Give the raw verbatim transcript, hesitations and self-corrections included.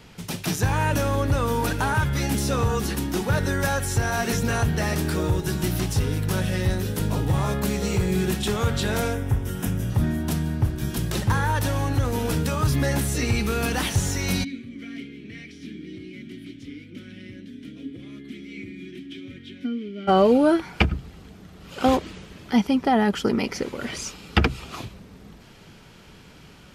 Cause I don't know what I've been told. The weather outside is not that cold. And if you take my hand, I'll walk with you to Georgia. And I don't know what those men see, but I see you right next to me. And if you take my hand, I'll walk with you to Georgia. Hello? Oh, I think that actually makes it worse.